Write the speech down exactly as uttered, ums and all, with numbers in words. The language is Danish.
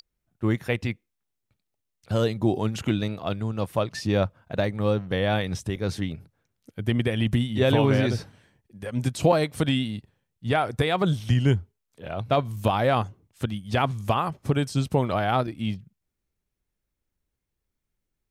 du ikke rigtig havde en god undskyldning, og nu når folk siger, at der ikke er noget værre end stikkersvin. Det er mit alibi. Ja, lige præcis. Det. Jamen, det tror jeg ikke, fordi jeg, da jeg var lille, ja. der var jeg, fordi jeg var på det tidspunkt, og jeg er i